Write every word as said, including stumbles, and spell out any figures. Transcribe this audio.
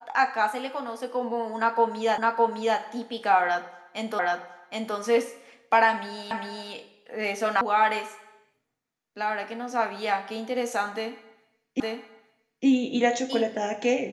acá se le conoce como una comida, una comida típica, ¿verdad? Entonces, Entonces para mí, a mí eh, son lugares, la verdad que no sabía, qué interesante. ¿Y, y la chocolatada qué?